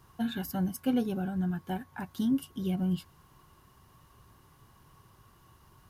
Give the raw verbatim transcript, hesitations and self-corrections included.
las razones que le llevaron a matar a King y a Benji.